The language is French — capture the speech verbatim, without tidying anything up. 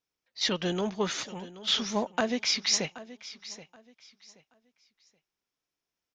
sur de nombreux fronts, souvent avec succès.